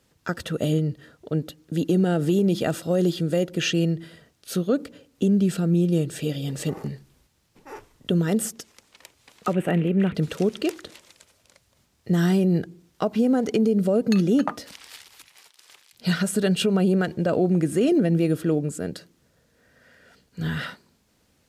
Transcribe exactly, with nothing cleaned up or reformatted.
aktuellen und wie immer wenig erfreulichen Weltgeschehen zurück in die Familienferien finden. Du meinst, ob es ein Leben nach dem Tod gibt? Nein, ob jemand in den Wolken lebt. Ja, hast du denn schon mal jemanden da oben gesehen, wenn wir geflogen sind? Na,